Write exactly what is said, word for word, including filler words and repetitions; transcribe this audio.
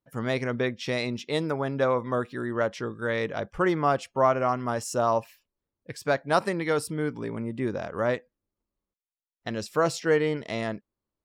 for making a big change in the window of Mercury retrograde. I pretty much brought it on myself. Expect nothing to go smoothly when you do that, right? And as frustrating and